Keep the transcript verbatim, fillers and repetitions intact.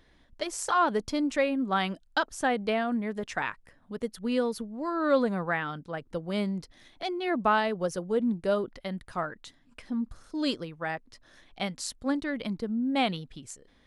They saw the tin train lying upside down near the track, with its wheels whirling around like the wind, and nearby was a wooden goat and cart, completely wrecked and splintered into many pieces.